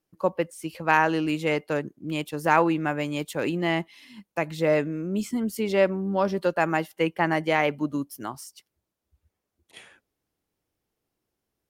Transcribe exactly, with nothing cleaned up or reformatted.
kopec si chválili, že je to niečo zaujímavé, niečo iné. Takže myslím si, že môže to tam mať v tej Kanade aj budúcnosť.